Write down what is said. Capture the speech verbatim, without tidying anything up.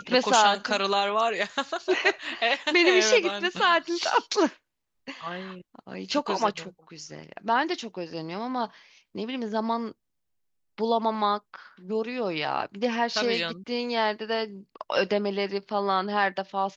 Gitme koşan saatim. karılar var ya. Benim işe Evet, gitme ben de. saatim tatlı. Ay Ay çok çok ama özledim. çok güzel. Ben de çok özeniyorum ama ne bileyim zaman bulamamak yoruyor ya. Bir de her Tabii şeye canım. gittiğin yerde de ödemeleri falan her defasında